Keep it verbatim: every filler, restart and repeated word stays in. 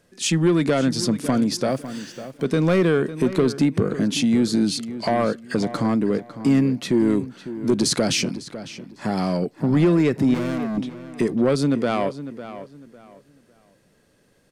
She really got she into really some got funny, into stuff, funny stuff, but then later then it later, goes deeper, it goes and she deeper, uses, she uses art as a conduit, as a conduit into, into the discussion. discussion. How really at the end, it wasn't about